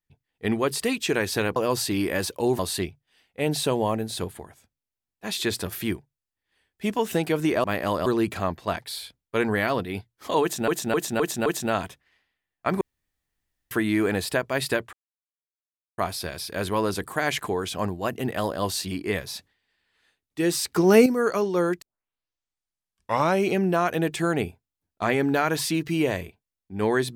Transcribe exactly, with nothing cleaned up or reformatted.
In what state should I set up L L C as over L L C? And so on and so forth. That's just a few. People think of the L L C really complex, but in reality, oh, it's not, it's not, it's not, it's not, it's not. I'm going for you in a step-by-step process, as well as a crash course on what an L L C is. Disclaimer alert. I am not an attorney. I am not a C P A, nor is